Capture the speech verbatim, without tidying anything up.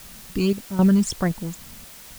Big, ominous sprinkles.